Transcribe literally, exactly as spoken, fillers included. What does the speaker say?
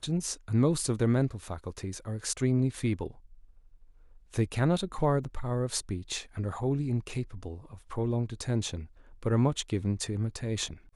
intelligence and most of their mental faculties are extremely feeble. They cannot acquire the power of speech and are wholly incapable of prolonged attention, but are much given to imitation.